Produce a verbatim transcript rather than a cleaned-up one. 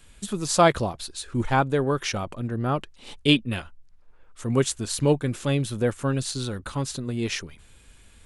These were the Cyclopses, who had their workshop under Mount Aetna, from which the smoke and flames of their furnaces are constantly issuing.